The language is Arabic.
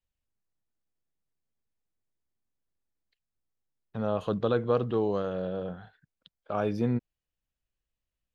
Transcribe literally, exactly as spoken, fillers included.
احنا خد بالك برضو آه، عايزين